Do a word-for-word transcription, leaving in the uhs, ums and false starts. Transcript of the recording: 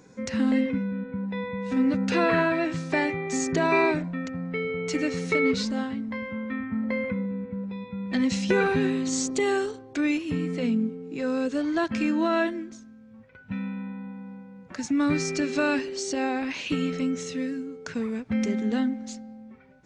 Time from the perfect start to the finish line. And if you're still breathing, you're the lucky ones. 'Cause most of us are heaving through corrupted lungs.